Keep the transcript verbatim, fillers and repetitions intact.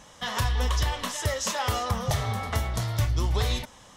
have a jam session.